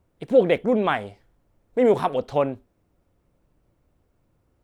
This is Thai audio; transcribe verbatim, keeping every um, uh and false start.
ไอ้พวกเด็กรุ่นใหม่ไม่มีความอดทน